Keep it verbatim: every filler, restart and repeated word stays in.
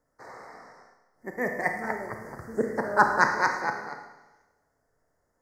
Vale, sí, sí,